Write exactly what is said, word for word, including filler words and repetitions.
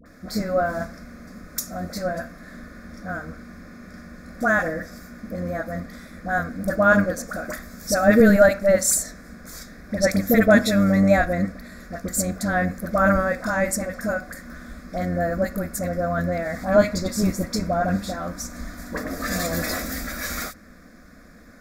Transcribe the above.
to uh, onto a um, platter in the oven, um, the bottom doesn't cook. So I really like this because I can fit a bunch of them in the oven at the same time. The bottom of my pie is going to cook and the liquid's going to go on there. I like to just use the two bottom shelves. And